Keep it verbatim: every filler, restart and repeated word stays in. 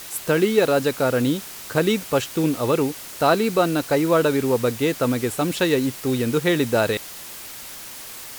ಸ್ಥಳೀಯ ರಾಜಕಾರಣಿ ಖಲೀದ್ ಪಶ್ತೂನ್ ಅವರು ತಾಲಿಬಾನ್ನ ಕೈವಾಡವಿರುವ ಬಗ್ಗೆ ತಮಗೆ ಸಂಶಯ ಇತ್ತು ಎಂದು ಹೇಳಿದ್ದಾರೆ.